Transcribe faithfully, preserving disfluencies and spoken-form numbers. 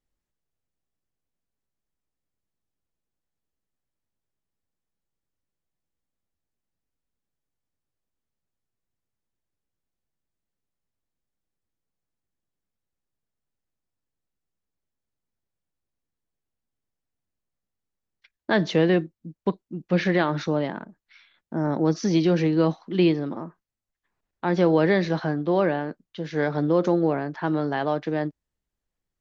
那绝对不不是这样说的呀。嗯，我自己就是一个例子嘛。而且我认识很多人，就是很多中国人，他们来到这边